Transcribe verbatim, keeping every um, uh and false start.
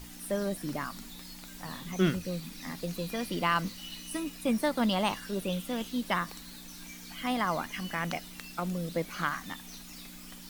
เซอร์สีดำอ่าถ้าที่เป็นอ่าเป็นเซ็นเซอร์สีดำซึ่งเซ็นเซอร์ตัวนี้แหละคือเซ็นเซอร์ที่จะให้เราอะทำการแบบเอามือไปผ่านอะ